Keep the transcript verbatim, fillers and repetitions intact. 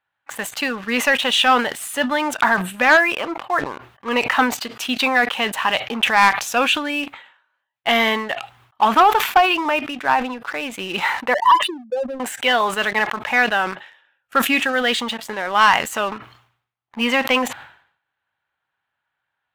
This too, research has shown that siblings are very important when it comes to teaching our kids how to interact socially. And although the fighting might be driving you crazy, they're actually building skills that are going to prepare them for future relationships in their lives. So these are things